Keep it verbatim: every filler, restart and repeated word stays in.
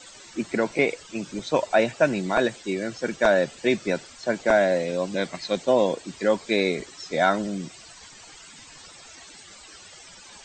y creo que incluso hay hasta animales que viven cerca de Pripyat, cerca de donde pasó todo, y creo que se han